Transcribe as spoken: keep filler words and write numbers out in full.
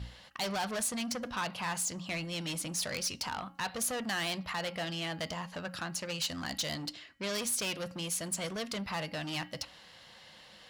I love listening to the podcast and hearing the amazing stories you tell. Episode nine, Patagonia, the death of a conservation legend, really stayed with me since I lived in Patagonia at the time.